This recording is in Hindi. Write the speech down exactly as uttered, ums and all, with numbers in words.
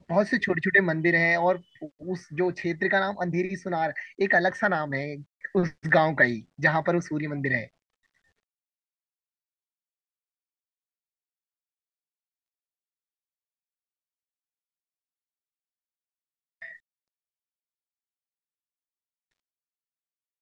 बहुत से छोटे छोटे मंदिर हैं, और उस जो क्षेत्र का नाम अंधेरी सुनार, एक अलग सा नाम है उस गांव का ही, जहाँ पर वो सूर्य मंदिर है।